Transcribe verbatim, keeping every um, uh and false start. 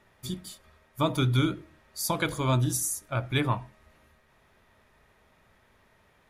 Fic vingt-deux, cent quatre-vingt-dix à Plérin